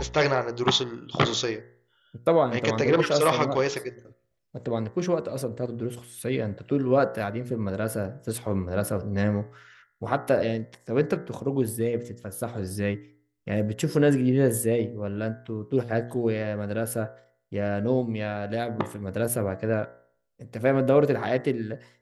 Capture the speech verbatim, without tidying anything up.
نستغنى عن الدروس الخصوصيه. طبعا يعني انت ما كانت تجربه عندكوش بصراحه اصلا كويسه وقت، جدا. ما انت ما عندكوش وقت اصلا تاخدوا دروس خصوصيه، انت طول الوقت قاعدين في المدرسه، تصحوا من المدرسه وتناموا. وحتى يعني طب انت بتخرجوا ازاي، بتتفسحوا ازاي، يعني بتشوفوا ناس جديده ازاي؟ ولا انتوا طول حياتكم يا مدرسه يا نوم يا لعب في المدرسه بعد كده؟ انت فاهم دورة الحياة ال-